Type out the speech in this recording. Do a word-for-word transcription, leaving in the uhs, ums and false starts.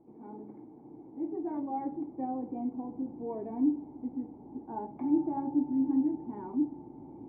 Um, this is our largest bell, again called the Borden. This is uh, three thousand three hundred pounds.